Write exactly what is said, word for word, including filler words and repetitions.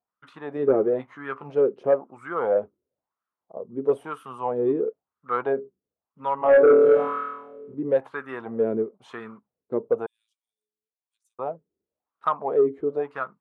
ultiyle değil abi. E Q yapınca çar uzuyor ya. Abi bir basıyorsun Zonya'yı böyle normalde bir metre diyelim yani şeyin kapladığı. Tam o E Q'dayken